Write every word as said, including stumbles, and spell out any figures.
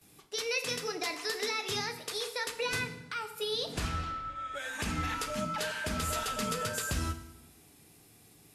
Tienes que juntar tus labios y soplar. ¿Así?